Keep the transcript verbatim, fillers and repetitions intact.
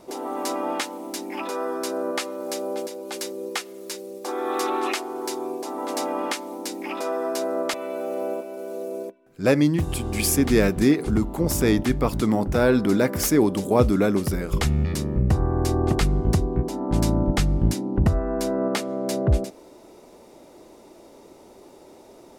La minute du C D A D, le Conseil départemental de l'accès aux droits de la Lozère.